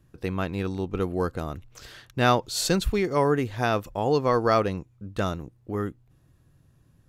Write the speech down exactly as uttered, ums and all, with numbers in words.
that they might need a little bit of work on. Now, since we already have all of our routing done, we're